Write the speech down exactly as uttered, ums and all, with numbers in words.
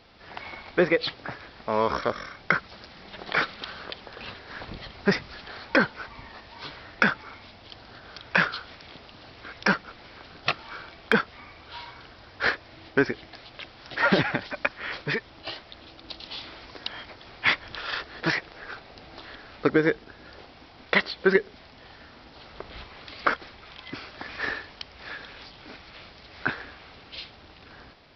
Biscuit. Oh. Go. Go. Go. Go. Go. Go. Go. Biscuit. Biscuit. Biscuit. Look, Biscuit. Catch, Biscuit.